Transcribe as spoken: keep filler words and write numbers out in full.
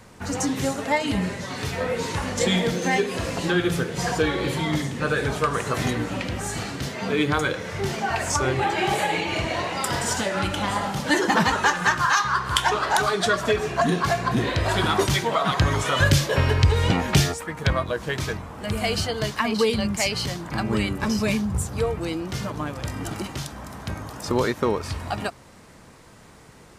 Just didn't feel the pain. So you, the pain. No different. So if you had it in a ceramic cup, you there you have it. So I just don't really care. not, not interested. I shouldn't have to think about that kind of stuff. Just thinking about location. Location, location, and wind. location, and wind. And wind. Your wind, not my wind. So what are your thoughts? I'm not.